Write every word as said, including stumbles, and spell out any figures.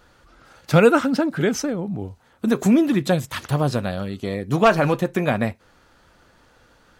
전에도 항상 그랬어요. 뭐. 근데 국민들 입장에서 답답하잖아요. 이게 누가 잘못했든 간에